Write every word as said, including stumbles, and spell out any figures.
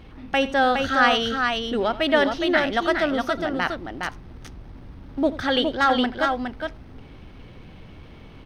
ไปเจอใครหรือว่าไปเดินที่ไหนแล้วก็จะรู้สึกเหมือนแบบบุคลิกเรามันก็มันก็